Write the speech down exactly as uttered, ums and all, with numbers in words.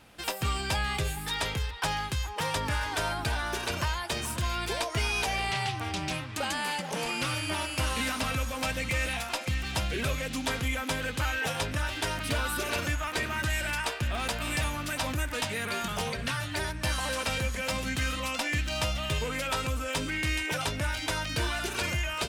Lo que tú me digas me respalda. Yo solo vivo a mi manera. A tú llámame cuando te quieras. Ahora yo quiero vivir la vida porque la noche es mía. Tú me rías